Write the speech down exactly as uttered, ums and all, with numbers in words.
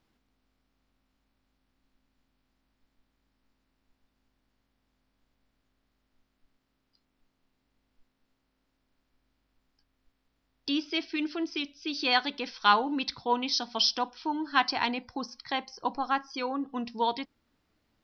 Diese fünfundsiebzigjährige Frau mit chronischer Verstopfung hatte eine Brustkrebsoperation und wurde